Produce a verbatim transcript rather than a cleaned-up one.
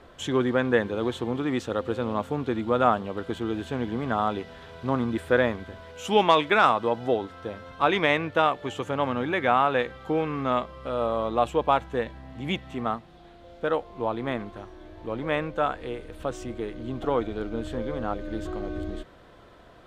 psicodipendente da questo punto di vista rappresenta una fonte di guadagno per queste organizzazioni criminali non indifferente. Suo malgrado a volte alimenta questo fenomeno illegale con eh, la sua parte di vittima, però lo alimenta, lo alimenta e fa sì che gli introiti delle organizzazioni criminali crescano a dismisura.